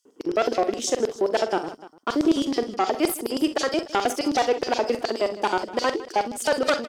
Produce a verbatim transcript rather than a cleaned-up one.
ಇವಾಗ ಆಡಿಷನ್ ಹೋದಾಗ ಅಲ್ಲಿ ನನ್ನ ಬಾಲ್ಯ ಸ್ನೇಹಿತನೇ ಕಾಸ್ಟಿಂಗ್ ಡೈರೆಕ್ಟರ್ ಆಗಿರ್ತಾನೆ ಅಂತ ನಾನು ಕನ್ಸಲ್ಲೂ